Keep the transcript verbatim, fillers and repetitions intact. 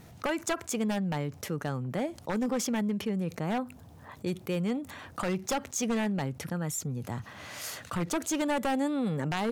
껄쩍지근한 말투 가운데 어느 것이 맞는 표현일까요? 이때는 걸쩍지근한 말투가 맞습니다. 걸쩍지근하다는 말